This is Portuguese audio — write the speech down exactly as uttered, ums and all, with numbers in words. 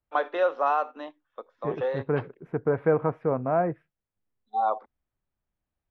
mais pesado, né? Facção já Você é. prefere, você prefere Racionais? Ah,